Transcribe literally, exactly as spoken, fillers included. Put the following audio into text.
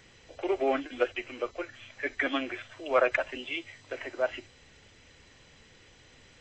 ኩሩ በወንድም በሴትም በኩል ህገ መንግስቱ ወረቀት እንጂ በተግባር